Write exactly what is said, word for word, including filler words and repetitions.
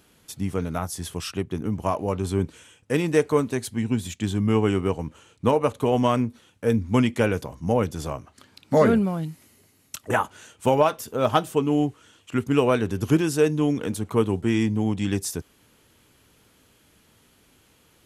die von den Nazis verschleppt den umbracht worden sind. Und in der Kontext begrüße ich diese Möhre wiederum Norbert Kormann und Monika Letter. Moin zusammen. Moin. Moin, moin. Ja, vor was, äh, Hand von nu, ich glaube mittlerweile die dritte Sendung, und so K D B, nur die letzte.